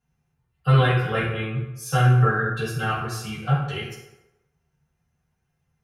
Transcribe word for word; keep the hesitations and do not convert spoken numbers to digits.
Unlike Lightning, Sunbird does not receive updates.